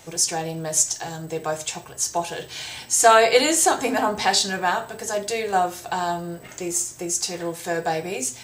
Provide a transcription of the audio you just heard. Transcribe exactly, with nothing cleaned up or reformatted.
Australian Mist. Um, they're both chocolate spotted. So it is something that I'm passionate about because I do love um, these, these two little fur babies.